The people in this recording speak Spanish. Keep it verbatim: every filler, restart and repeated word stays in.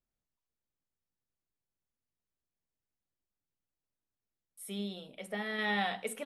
Sí, está, es que